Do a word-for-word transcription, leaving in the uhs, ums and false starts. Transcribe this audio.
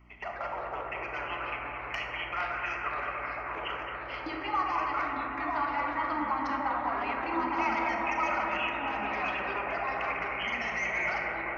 E prima dată când s-a organizat un concert acolo, e prima dată.